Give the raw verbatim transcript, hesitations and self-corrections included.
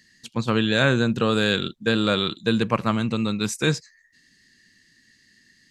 responsabilidades dentro del, del, del departamento en donde estés.